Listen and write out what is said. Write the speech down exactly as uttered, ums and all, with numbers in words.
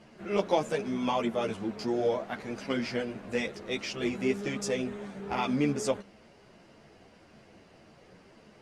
Look, I think Māori voters will draw a conclusion that actually their thirteen uh, members of